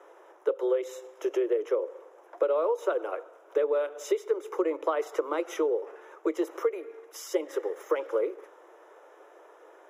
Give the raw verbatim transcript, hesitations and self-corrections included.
the police to do their job. But I also know there were systems put in place to make sure, which is pretty sensible, frankly,